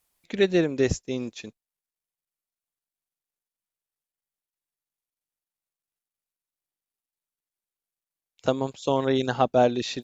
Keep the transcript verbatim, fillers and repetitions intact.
Teşekkür ederim desteğin için. Tamam, sonra yine haberleşiriz.